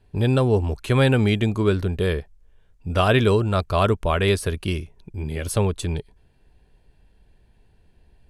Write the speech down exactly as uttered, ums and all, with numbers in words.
నిన్న ఓ ముఖ్యమైన మీటింగ్కు వెళ్తుంటే దారిలో నా కారు పాడయ్యేసరికి నీరసం వచ్చింది.